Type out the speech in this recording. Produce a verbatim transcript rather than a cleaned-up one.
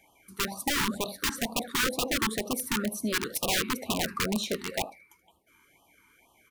დასმა ამხელხა საქართველოსა და რუსეთის სამეცნიერო წრეების თანადგომის შედეგად.